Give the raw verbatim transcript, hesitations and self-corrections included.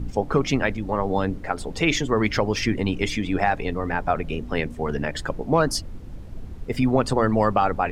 full coaching. I do one-on-one consultations where we troubleshoot any issues you have and or map out a game plan for the next couple of months. If you want to learn more about a body